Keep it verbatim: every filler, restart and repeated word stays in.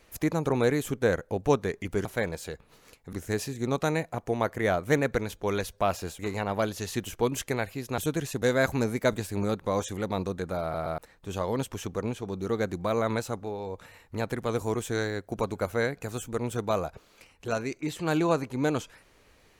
Αυτή ήταν τρομερή σουτέρ. Οπότε η περιφαίνεσαι. Επιθέσεις γινόταν από μακριά. Δεν έπαιρνες πολλές πάσες για να βάλεις εσύ τους πόντους και να αρχίσεις να σώτερεις. Βέβαια, έχουμε δει κάποια στιγμιότυπα όσοι βλέπαν τότε τα... τους αγώνες που σου περνούσε ο Ποντιρόγκα την μπάλα μέσα από μια τρύπα, δεν χωρούσε κούπα του καφέ και αυτό σου περνούσε μπάλα. Δηλαδή, ήσουν λίγο αδικημένος.